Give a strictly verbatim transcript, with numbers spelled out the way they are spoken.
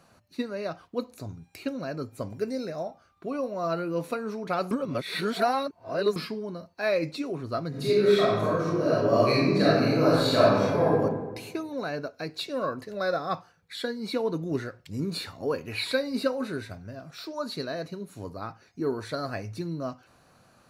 因为啊，我怎么听来的，怎么跟您聊，不用啊，这个翻书查字，这么时啥来了书呢？哎，就是咱们接着上本书的，我给您讲一个小时候我听来的，哎，亲耳听来的啊，山魈的故事。您瞧哎，这山魈是什么呀？说起来也挺复杂，又是《山海经》啊。